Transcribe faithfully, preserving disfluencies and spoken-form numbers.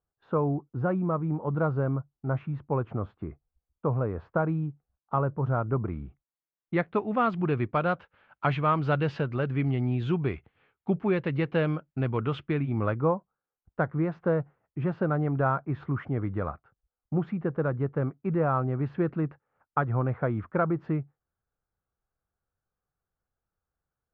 jsou zajímavým odrazem naší společnosti. Tohle je starý, ale pořád dobrý. Jak to u vás bude vypadat, až vám za deset let vymění zuby? Kupujete dětem nebo dospělým Lego? Tak vězte, že se na něm dá i slušně vydělat. Musíte teda dětem ideálně vysvětlit, ať ho nechají v krabici,